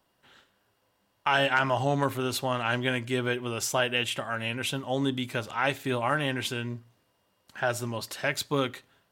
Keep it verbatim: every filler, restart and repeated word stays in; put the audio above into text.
I, I'm a homer for this one. I'm going to give it with a slight edge to Arn Anderson, only because I feel Arn Anderson has the most textbook